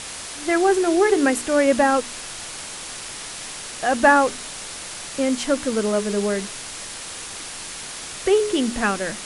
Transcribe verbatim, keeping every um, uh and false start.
There wasn't a word in my story about... about... Anne choked a little over the word. Baking powder.